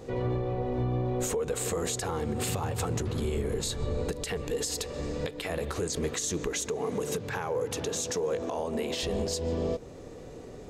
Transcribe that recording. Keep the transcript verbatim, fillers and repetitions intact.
For the first time in five hundred years, the Tempest, a cataclysmic superstorm with the power to destroy all nations,